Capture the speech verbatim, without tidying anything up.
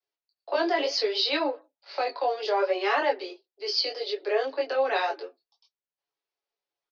Quando ele surgiu, foi com um jovem árabe vestido de branco e dourado.